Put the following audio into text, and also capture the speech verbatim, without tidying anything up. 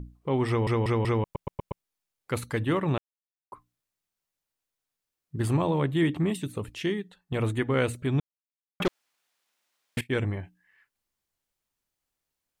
Ужил, жил, жил, жил. Каскадер на без малого девять месяцев Чейд, не разгибая спины, на ферме.